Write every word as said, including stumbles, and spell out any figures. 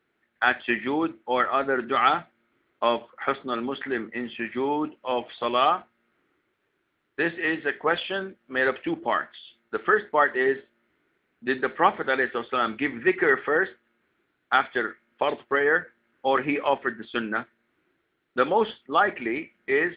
at sujood or other dua of Husn al-Muslim in sujood of salah? This is a question made of two parts. The first part is, did the Prophet ﷺ give dhikr first after fard prayer, or he offered the sunnah? The most likely is